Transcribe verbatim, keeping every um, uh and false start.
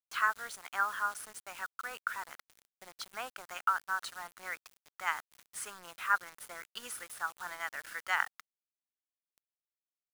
taverns and alehouses, they have great credit, but in Jamaica they ought not to run very deep in debt, seeing the inhabitants there easily sell one another for debt.